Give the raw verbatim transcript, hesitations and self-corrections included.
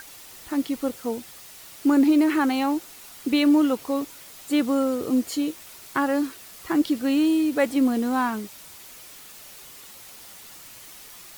थांखिफोरखौ मोनहैनो हानायाव बे मुलुगखौ जेबो ओंथि आरो थांखि गैयै बायदि मोनो आं।